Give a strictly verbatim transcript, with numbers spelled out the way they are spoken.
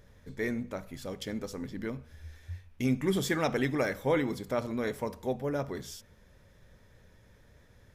setenta, quizá ochenta al principio. Incluso si era una película de Hollywood, si estabas hablando de Ford Coppola, pues